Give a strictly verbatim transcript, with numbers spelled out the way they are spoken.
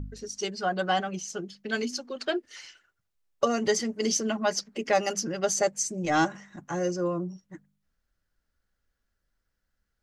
System so an der Meinung, ich, so, ich bin noch nicht so gut drin. Und deswegen bin ich so nochmal zurückgegangen zum Übersetzen. Ja, also